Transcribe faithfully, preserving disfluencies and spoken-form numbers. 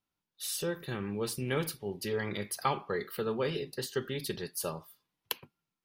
Circum was notable during its outbreak for the way it distributed itself.